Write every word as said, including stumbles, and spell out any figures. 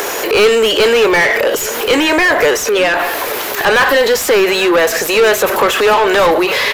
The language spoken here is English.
in the in the Americas. In the Americas. Yeah. I'm not going to just say the U S because the U S, of course, we all know we